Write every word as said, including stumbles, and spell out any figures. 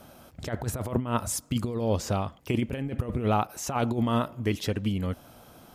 che ha questa forma spigolosa che riprende proprio la sagoma del cervino.